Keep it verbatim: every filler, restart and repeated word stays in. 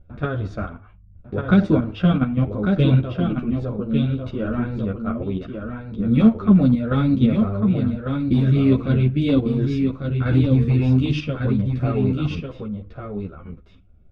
hatari sana. Wakati wa mchana nyoka hupenda kujitunza kwenye miti ya rangi ya kahawia. Nyoka mwenye rangi ya kahawia iliyokaribia weusi alijiviringisha kwenye tawi la mti.